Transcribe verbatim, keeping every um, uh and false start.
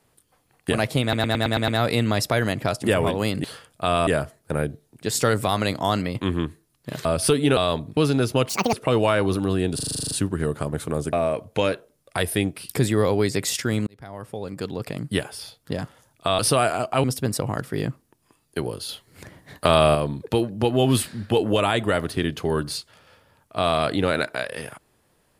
yeah. when I came out, out, out in my Spider-Man costume yeah, for when, Halloween. Uh, yeah, and I just started vomiting on me. Mm-hmm. Yeah. Uh, so, you know, um, wasn't as much. I think that's probably why I wasn't really into superhero comics when I was like, uh, but I think because you were always extremely powerful and good looking. Yes. Yeah. Uh, so I, I, I must have been so hard for you. It was. Um, but but what was but what I gravitated towards, uh, you know, and I,